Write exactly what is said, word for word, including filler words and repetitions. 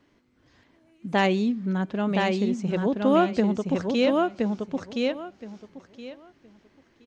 Daí, naturalmente, Daí, ele se revoltou, perguntou por quê, perguntou por quê, perguntou por quê.